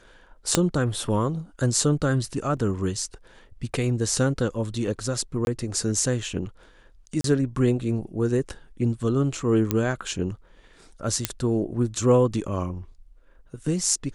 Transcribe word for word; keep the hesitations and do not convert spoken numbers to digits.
Sometimes one, and sometimes the other wrist, became the center of the exasperating sensation, easily bringing with it involuntary reaction, as if to withdraw the arm. This